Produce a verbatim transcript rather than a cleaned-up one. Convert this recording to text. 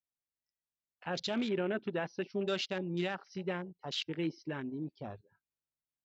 پرچم ایرانو تو دستشون داشتن میرقصیدن تشویق ایسلندی میکردن.